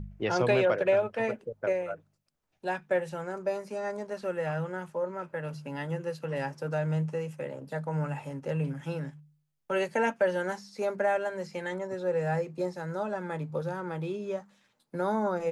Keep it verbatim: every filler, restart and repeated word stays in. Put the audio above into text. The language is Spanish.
Y eso Aunque me yo parece creo que, que las personas ven cien años de soledad de una forma, pero cien años de soledad es totalmente diferente a como la gente lo imagina. Porque es que las personas siempre hablan de cien años de soledad y piensan, no, las mariposas amarillas, no,